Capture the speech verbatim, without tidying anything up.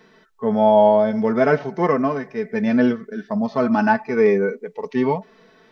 como en Volver al Futuro, ¿no? De que tenían el, el famoso almanaque de, de- deportivo